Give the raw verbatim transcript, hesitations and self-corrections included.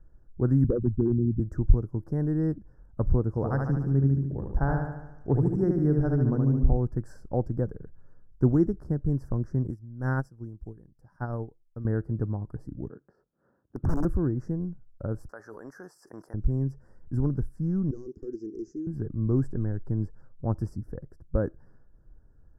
Whether you've ever donated to a political candidate, a political action committee, or a PAC, or hate the idea of having money in politics altogether, the way that campaigns function is massively important to how American democracy works. The proliferation of special interests and campaigns is one of the few nonpartisan issues that most Americans want to see fixed, but